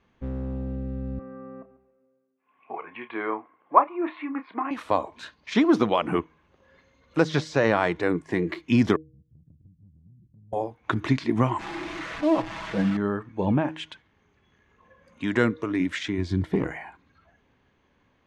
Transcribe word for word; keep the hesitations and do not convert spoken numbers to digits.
What did you do? Why do you assume it's my fault? She was the one who... Let's just say I don't think either... or completely wrong. Oh, then you're well matched. You don't believe she is inferior?